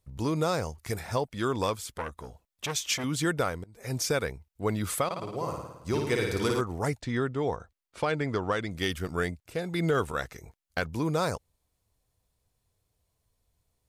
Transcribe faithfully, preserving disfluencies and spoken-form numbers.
Blue Nile can help your love sparkle. Just choose your diamond and setting. When you've found the one, you'll get it delivered right to your door. Finding the right engagement ring can be nerve-wracking. At Blue Nile,